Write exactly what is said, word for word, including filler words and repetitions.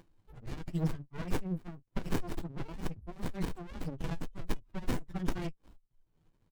Americans are racing from places to where the corporate stores and just across the country.